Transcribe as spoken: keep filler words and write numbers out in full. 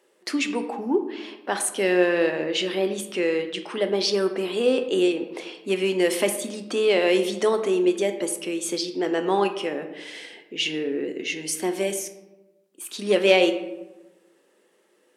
touche beaucoup parce que je réalise que du coup la magie a opéré et il y avait une facilité euh, évidente et immédiate parce qu'il s'agit de ma maman et que je, je savais ce, ce qu'il y avait à